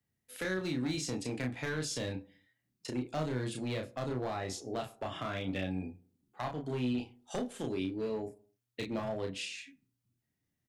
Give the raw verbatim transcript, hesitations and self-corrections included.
fairly recent in comparison to the others we have otherwise left behind, and probably, hopefully, will acknowledge